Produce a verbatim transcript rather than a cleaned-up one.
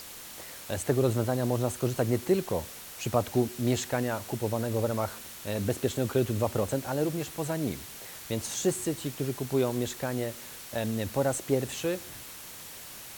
Z tego rozwiązania można skorzystać nie tylko w przypadku mieszkania kupowanego w ramach bezpiecznego kredytu dwa procent, ale również poza nim. Więc wszyscy ci, którzy kupują mieszkanie po raz pierwszy,